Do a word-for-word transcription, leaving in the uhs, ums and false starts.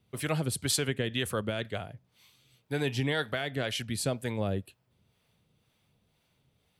if you don't have a specific idea for a bad guy, then the generic bad guy should be something like